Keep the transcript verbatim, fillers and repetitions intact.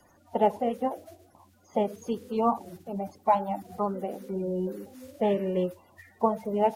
Tras ello, se sitió en España, donde eh, se le concedió